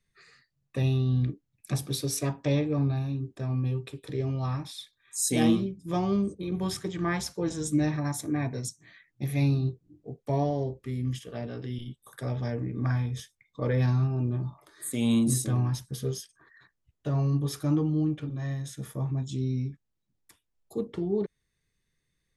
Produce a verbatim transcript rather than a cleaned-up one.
tem, as pessoas se apegam, né? Então meio que criam um laço. E aí Sim, vão em busca de mais coisas, né, relacionadas. E vem o pop misturado ali com aquela vibe mais coreana. sim, Então sim. as pessoas estão buscando muito, né, essa forma de cultura